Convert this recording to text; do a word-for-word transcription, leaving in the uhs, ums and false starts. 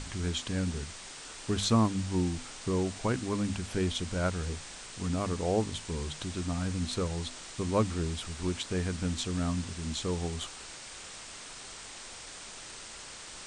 to his standard were some who, though quite willing to face a battery, were not at all disposed to deny themselves the luxuries with which they had been surrounded in Soho's